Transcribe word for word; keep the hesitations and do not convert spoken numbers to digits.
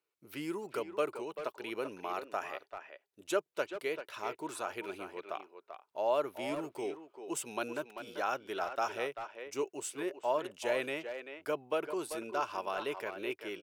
ویرو گبر کو تقریباً مارتا ہے جب تک کہ ٹھاکر ظاہر نہیں ہوتا اور ویرو کو اس منت کی یاد دلاتا ہے جو اس نے اور جے نے گبر کو زندہ حوالے کرنے کے